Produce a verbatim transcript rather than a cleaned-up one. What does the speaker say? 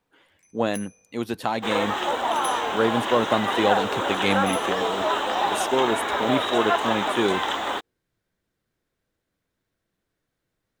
when it was a tie game. Ravens brought it on the field and kicked the game-winning field goal. The score was twenty-four to twenty-two.